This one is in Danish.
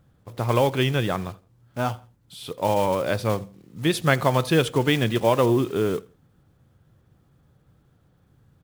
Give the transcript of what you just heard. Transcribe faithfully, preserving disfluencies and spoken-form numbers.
der har lov at grine af de andre. Ja. Så, og altså, hvis man kommer til at skubbe en af de rotter ud, øh,